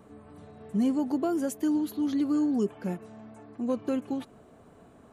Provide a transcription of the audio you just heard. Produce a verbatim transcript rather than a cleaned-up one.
На его губах застыла услужливая улыбка. Вот только